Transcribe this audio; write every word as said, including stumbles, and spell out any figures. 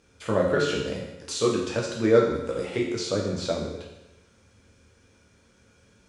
For my Christian name, it's so detestably ugly that I hate the sight and sound of it.